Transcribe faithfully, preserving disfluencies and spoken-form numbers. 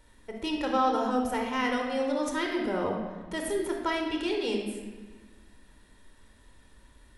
Think of all the hopes I had only a little time ago. The sense of fine beginnings.